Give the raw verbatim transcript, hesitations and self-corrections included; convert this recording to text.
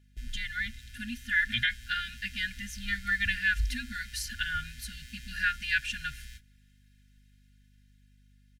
January twenty-third. Okay. Um, again, this year we're going to have two groups, um, so people have the option of